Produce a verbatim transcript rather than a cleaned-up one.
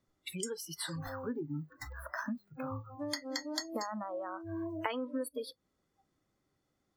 Schwierig, sich zu entschuldigen. Das kannst du doch. Ja, naja. Eigentlich müsste ich